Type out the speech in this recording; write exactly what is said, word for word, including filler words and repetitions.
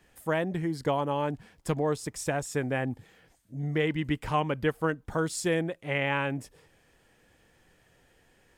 friend who's gone on to more success and then maybe become a different person. And